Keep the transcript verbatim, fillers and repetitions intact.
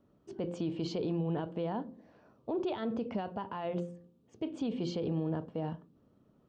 spezifische Immunabwehr und die Antikörper als spezifische Immunabwehr.